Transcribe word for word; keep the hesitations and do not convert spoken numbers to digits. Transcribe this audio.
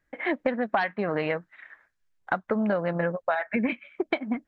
फिर से पार्टी हो गई अब अब तुम दोगे मेरे को पार्टी।